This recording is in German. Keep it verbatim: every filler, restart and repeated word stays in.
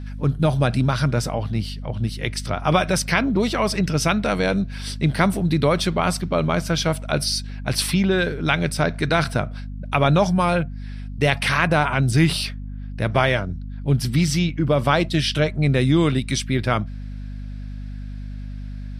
Und nochmal, die machen das auch nicht, auch nicht extra. Aber das kann durchaus interessanter werden im Kampf um die deutsche Basketballmeisterschaft, als, als viele lange Zeit gedacht haben. Aber nochmal, der Kader an sich, der Bayern, und wie sie über weite Strecken in der Euroleague gespielt haben,